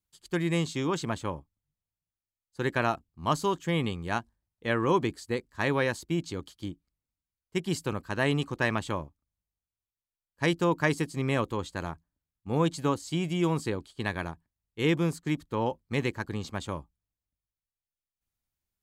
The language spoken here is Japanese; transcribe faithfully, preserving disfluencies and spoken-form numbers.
聞き取り練習をしましょう。それからマッスルトレーニングやエアロビクスで会話やスピーチを聞き、テキストの課題に答えましょう。回答解説に目を通したら、もう一度 シーディー 音声を聞きながら英文スクリプトを目で確認しましょう。